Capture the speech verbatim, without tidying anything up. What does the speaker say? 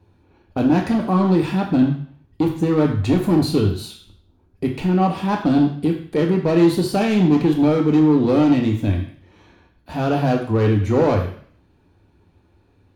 And that can only happen if there are differences. It cannot happen if everybody is the same, because nobody will learn anything. How to have greater joy.